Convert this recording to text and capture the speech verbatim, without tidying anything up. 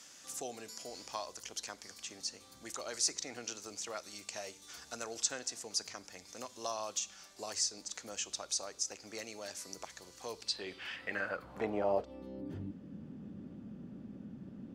form an important part of the club's camping opportunity. We've got over sixteen hundred of them throughout the U K, and they're alternative forms of camping. They're not large, licensed, commercial type sites. They can be anywhere from the back of a pub to in a vineyard.